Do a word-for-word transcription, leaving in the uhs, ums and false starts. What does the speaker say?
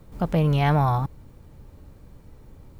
ก็เป็นอย่างเงี้ยหมอ